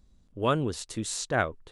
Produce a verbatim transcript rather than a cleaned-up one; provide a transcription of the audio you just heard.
One was too stout.